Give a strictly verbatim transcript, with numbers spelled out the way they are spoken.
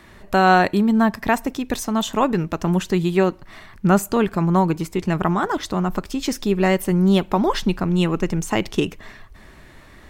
Это именно как раз-таки персонаж Робин, потому что ее настолько много действительно в романах, что она фактически является не помощником, не вот этим sidekick,